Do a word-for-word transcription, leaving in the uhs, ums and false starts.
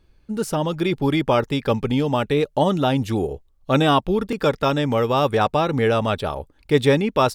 સામગ્રી પૂરી પાડતી કંપનીઓ માટે ઓનલાઇન જુઓ અને આપૂર્તિકર્તાને મળવા વ્યાપાર મેળામાં જાઓ કે જેની પાસે